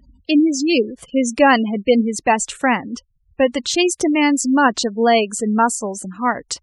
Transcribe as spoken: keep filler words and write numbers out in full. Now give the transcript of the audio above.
In his youth, his gun had been his best friend, but the chase demands much of legs and muscles and heart.